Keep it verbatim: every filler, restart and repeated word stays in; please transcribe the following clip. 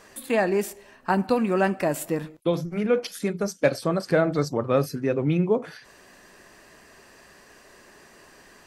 Industriales, Antonio Lancaster. dos mil ochocientas personas quedaron resguardadas el día domingo.